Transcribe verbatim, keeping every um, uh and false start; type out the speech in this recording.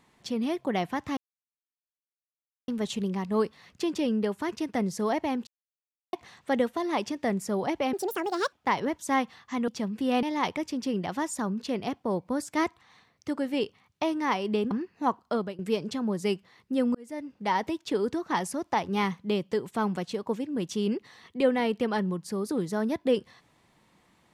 trên hết của Đài Phát thanh và Truyền hình Hà Nội. Chương trình được phát trên tần số ép em và được phát lại trên tần số ép em chín mươi sáu mê ga héc tại website hanoi chấm vn. Nghe lại các chương trình đã phát sóng trên Apple Podcast. Thưa quý vị, e ngại đến hoặc ở bệnh viện trong mùa dịch, nhiều người dân đã tích trữ thuốc hạ sốt tại nhà để tự phòng và chữa covid mười chín. Điều này tiềm ẩn một số rủi ro nhất định.